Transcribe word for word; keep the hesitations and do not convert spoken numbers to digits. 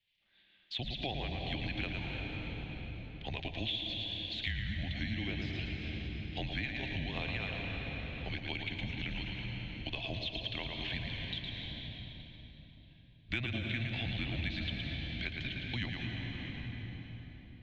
Soppbaneren Jonny Brenneberg. Han er på post, skuer mot høyre og venstre. Han vet at noe er i gjæra. Han vet bare ikke hvor eller når, og det er hans oppdrag å finne ut. Denne boken handler om disse to, Petter og Jonny.